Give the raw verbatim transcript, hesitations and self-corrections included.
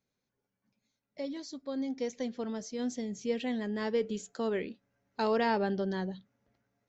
Ellos suponen que esta información se encierra en la nave Discovery, ahora abandonada.